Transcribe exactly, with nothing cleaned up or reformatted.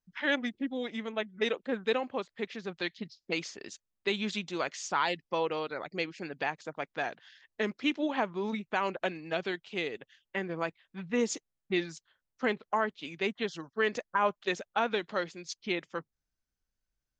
apparently people even like they don't because they don't post pictures of their kids' faces. They usually do like side photos or like maybe from the back, stuff like that. And people have literally found another kid and they're like, this is Prince Archie. They just rent out this other person's kid for